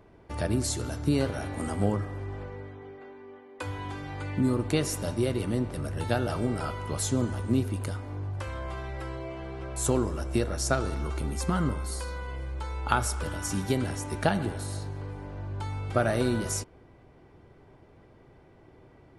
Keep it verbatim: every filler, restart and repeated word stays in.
Acaricio la tierra con amor. Mi orquesta diariamente me regala una actuación magnífica. Solo la tierra sabe lo que mis manos, ásperas y llenas de callos, para ellas